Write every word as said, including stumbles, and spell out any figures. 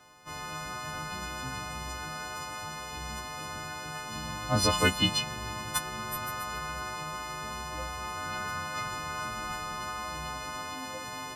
А захватить?